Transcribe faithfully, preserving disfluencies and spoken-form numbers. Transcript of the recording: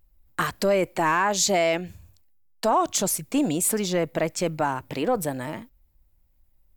A to je tá, že to, čo si ty myslíš, že je pre teba prirodzené,